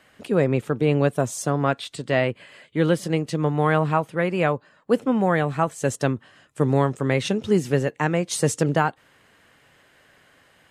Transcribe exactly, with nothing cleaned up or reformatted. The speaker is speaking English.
Thank you, Amy, for being with us so much today. You're listening to Memorial Health Radio with Memorial Health System. For more information, please visit m h system dot org.